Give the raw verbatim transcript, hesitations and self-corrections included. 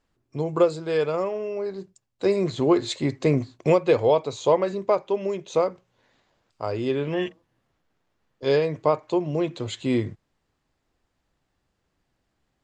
No Brasileirão, ele tem oito, acho que tem uma derrota só, mas empatou muito, sabe? Aí ele não. É, empatou muito. Acho que